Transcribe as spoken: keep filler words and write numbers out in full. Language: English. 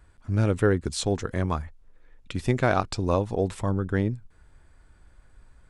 I'm not a very good soldier, am I? Do you think I ought to love old Farmer Green?"